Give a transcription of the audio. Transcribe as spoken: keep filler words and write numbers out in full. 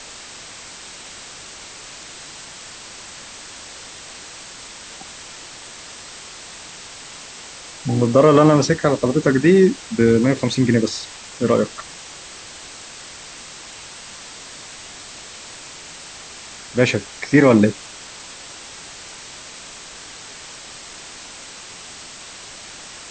النضارة اللي أنا ماسكها لحضرتك دي ب مية وخمسين جنيه بس. إيه رأيك؟ باشا كتير ولا إيه؟